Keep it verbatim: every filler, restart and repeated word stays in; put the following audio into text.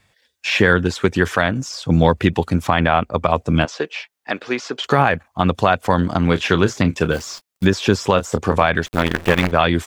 Share this with your friends so more people can find out about the message. And please subscribe on the platform on which you're listening to this. This just lets the providers know you're getting value